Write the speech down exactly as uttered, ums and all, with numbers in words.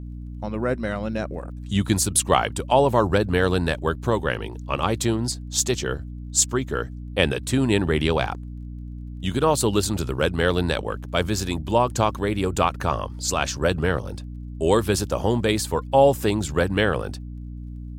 on the Red Maryland Network. You can subscribe to all of our Red Maryland Network programming on iTunes, Stitcher, Spreaker, and the TuneIn Radio app. You can also listen to the Red Maryland Network by visiting blogtalkradio.com slash Red Maryland or visit the home base for all things Red Maryland,